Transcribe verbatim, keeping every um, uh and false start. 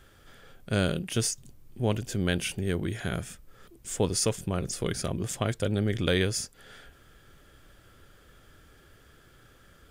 Uh, just wanted to mention here we have, for the soft magnets, for example, five dynamic layers.